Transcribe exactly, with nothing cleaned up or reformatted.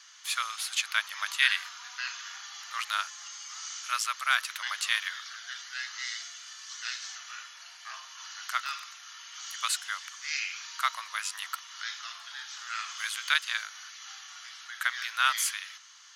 все сочетание материи. Нужно разобрать эту материю, как небоскреб, как он возник. В результате комбинации